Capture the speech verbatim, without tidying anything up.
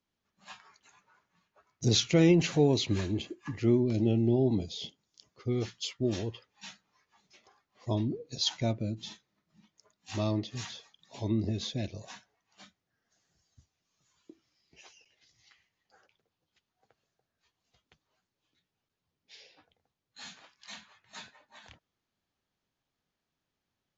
The strange horsemen drew an enormous, curved sword from a scabbard mounted on his saddle.